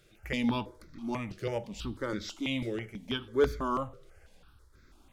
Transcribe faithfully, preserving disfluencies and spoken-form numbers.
came up, wanted to come up with some kind of scheme where he could get with her